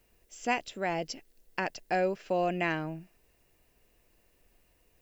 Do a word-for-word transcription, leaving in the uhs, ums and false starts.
Set red at oh four now.